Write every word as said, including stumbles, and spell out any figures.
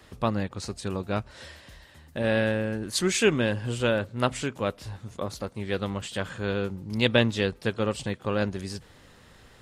pana jako socjologa. E, słyszymy, że na przykład w ostatnich wiadomościach e, nie będzie tegorocznej kolędy wizyty